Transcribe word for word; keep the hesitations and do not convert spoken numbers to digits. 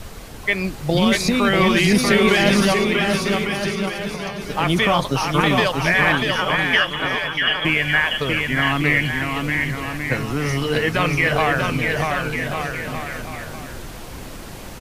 Blood see, crew, these two guys. I feel, I feel bad being that hood, you know what I mean? You know what I mean? You know what I mean? Because it doesn't get hard. It doesn't get hard.